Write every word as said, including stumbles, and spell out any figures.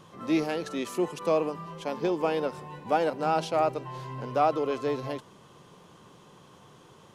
Die hengst die is vroeg gestorven, er zijn heel weinig, weinig nazaten en daardoor is deze hengst